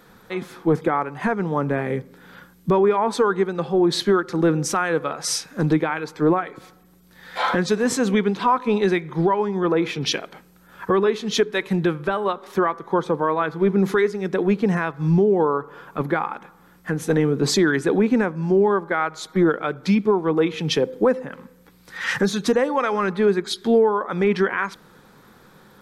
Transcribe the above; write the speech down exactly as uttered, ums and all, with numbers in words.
life with God in heaven one day, but we also are given the Holy Spirit to live inside of us and to guide us through life. And so this, as we've been talking, is a growing relationship, a relationship that can develop throughout the course of our lives. We've been phrasing it that we can have more of God, hence the name of the series, that we can have more of God's Spirit, a deeper relationship with him. And so today what I want to do is explore a major aspect